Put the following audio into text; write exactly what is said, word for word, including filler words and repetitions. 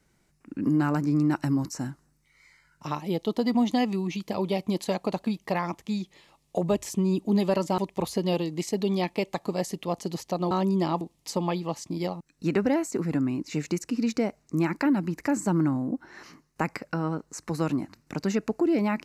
naladění na emoce. A je to tedy možné využít a udělat něco jako takový krátký, obecný univerzál pro seniory, když se do nějaké takové situace dostanou návod, co mají vlastně dělat? Je dobré si uvědomit, že vždycky, když jde nějaká nabídka za mnou, tak uh, zpozornět. Protože pokud je nějaký